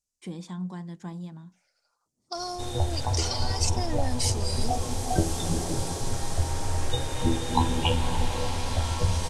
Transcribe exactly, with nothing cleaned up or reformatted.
学相关的专业吗？嗯，他是属于